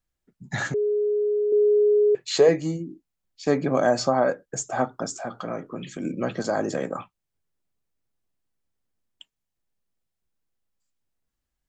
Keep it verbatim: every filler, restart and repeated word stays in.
شاقي شاقي هو صراحة استحق استحق انه يكون في المركز العالي زي ده.